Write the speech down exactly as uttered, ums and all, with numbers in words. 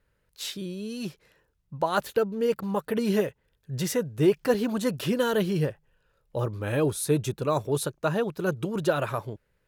छी! बाथटब में एक मकड़ी है जिसे देख कर ही मुझे घिन आ रही है और मैं उससे जितना हो सकता है उतना दूर जा रहा हूँ।